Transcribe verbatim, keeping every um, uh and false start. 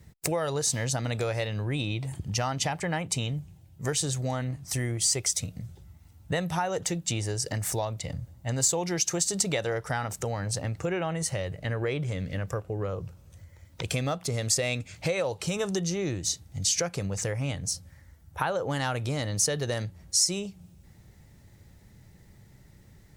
For our listeners, I'm going to go ahead and read John chapter nineteen, verses one through sixteen. Then Pilate took Jesus and flogged him, and the soldiers twisted together a crown of thorns and put it on his head and arrayed him in a purple robe. They came up to him, saying, "Hail, King of the Jews!" and struck him with their hands. Pilate went out again and said to them, "See,